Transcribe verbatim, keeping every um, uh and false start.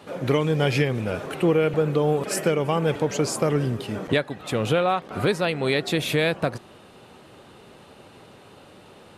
Drony naziemne, które będą sterowane poprzez Starlinki. Jakub Ciążela, wy zajmujecie się tak